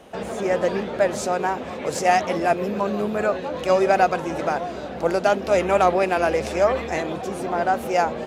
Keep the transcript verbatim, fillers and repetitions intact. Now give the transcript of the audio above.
siete mil personas, o sea, en los mismos números que hoy van a participar. Por lo tanto, enhorabuena a la Legión, eh, muchísimas gracias